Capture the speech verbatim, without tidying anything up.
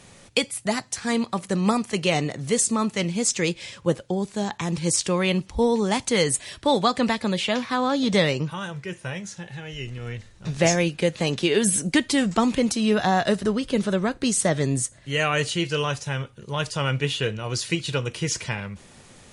It's that time of the month again, This Month in History, with author and historian Paul Letters. Paul, welcome back on the show. How are you doing? Hi, I'm good, thanks. How are you, Noreen? Very good, thank you. It was good to bump into you uh, over the weekend for the Rugby Sevens. Yeah, I achieved a lifetime lifetime ambition. I was featured on the Kiss Cam.